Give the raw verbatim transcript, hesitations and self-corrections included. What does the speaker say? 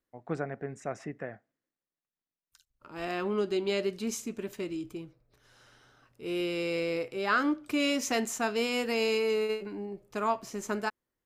O cosa ne pensassi te? È uno dei miei registi preferiti. E, e anche senza avere mh, troppo, senza andare